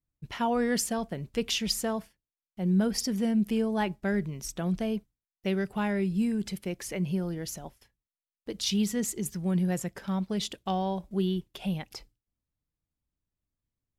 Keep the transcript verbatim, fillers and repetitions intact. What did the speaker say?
empower yourself and fix yourself, and most of them feel like burdens, don't they? They require you to fix and heal yourself. But Jesus is the one who has accomplished all we can't.